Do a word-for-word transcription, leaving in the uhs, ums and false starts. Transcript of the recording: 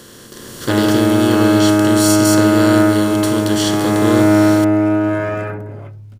fallait réunir plus six Saiyans autour de Chicago.